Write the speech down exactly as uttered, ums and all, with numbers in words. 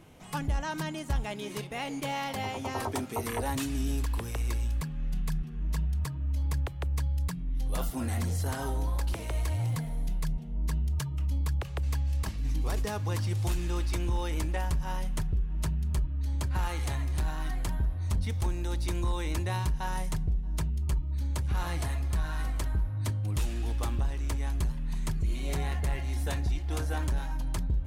Ondala mani zanga nizipendele ya pemperera nikwe wafuna nisauke wadabwa chipundo chingoenda hai hai hai hai chipundo chingoenda hai hai hai mulungu pambali yanga niye adalisa ntchito zanga